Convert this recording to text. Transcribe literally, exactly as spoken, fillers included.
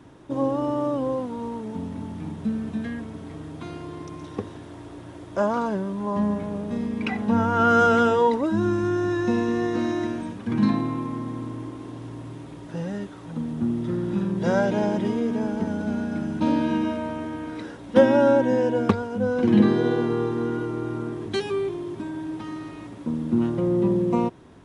Oh, I'm on my way back home. Da da dee da, da da da da da.